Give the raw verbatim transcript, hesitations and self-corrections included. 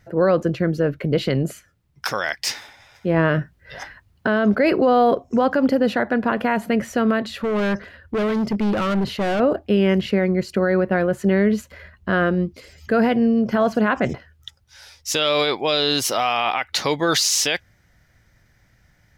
worlds in terms of conditions. Correct. Yeah. Um, great. Well, welcome to the Sharpen Podcast. Thanks so much for willing to be on the show and sharing your story with our listeners. Um, go ahead and tell us what happened. So it was uh, October sixth.